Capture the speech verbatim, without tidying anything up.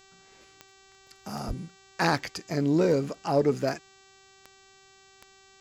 um, act and live out of that